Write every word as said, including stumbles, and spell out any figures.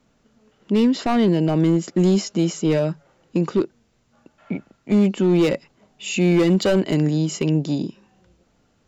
Names found in the nominees' list this year include Yu Zhuye Xu Yuan Zhen and Lee Seng Gee